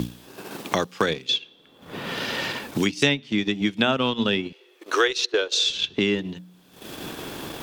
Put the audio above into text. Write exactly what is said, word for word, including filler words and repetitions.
our praise. We thank you that you've not only graced us in